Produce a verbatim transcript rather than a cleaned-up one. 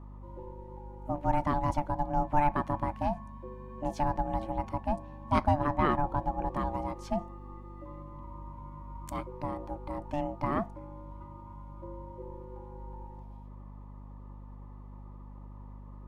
উপরে তাল গাছের কতগুলো উপরে পাতা থাকে, নিচে কতগুলো ঝুলে থাকে। একইভাবে আরো কতগুলো তাল গাছ আছে, একটা দুটা তিনটা,